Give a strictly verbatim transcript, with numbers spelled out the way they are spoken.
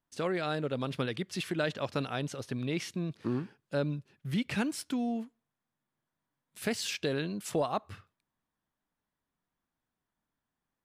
Story ein oder manchmal ergibt sich vielleicht auch dann eins aus dem nächsten. Mhm. Ähm, wie kannst du feststellen vorab,